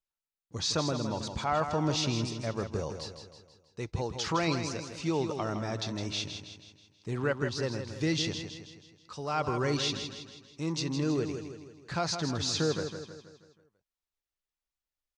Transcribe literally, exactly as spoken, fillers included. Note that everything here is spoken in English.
were some of the most powerful machines ever built. They pulled trains that fueled our imagination. They represented vision, collaboration, ingenuity, customer service,